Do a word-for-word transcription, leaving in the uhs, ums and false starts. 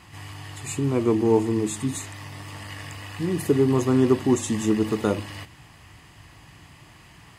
coś innego było wymyślić. No i wtedy można nie dopuścić, żeby to ten...